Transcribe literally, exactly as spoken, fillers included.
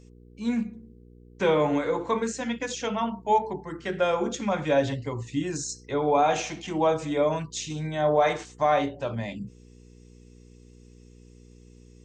Então, eu comecei a me questionar um pouco, porque da última viagem que eu fiz, eu acho que o avião tinha Wi-Fi também.